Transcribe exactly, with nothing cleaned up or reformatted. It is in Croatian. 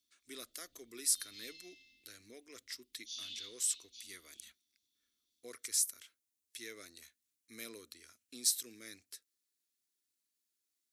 bila tako bliska nebu da je mogla čuti anđeosko pjevanje. Orkestar, pjevanje, melodija, instrument.